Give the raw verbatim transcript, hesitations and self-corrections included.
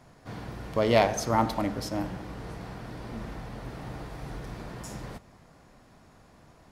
But yeah, it's around twenty percent.